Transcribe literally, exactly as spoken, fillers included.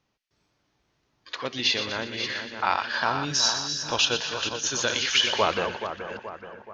Kładli się na nich, a Chamis poszedł wkrótce za ich przykładem.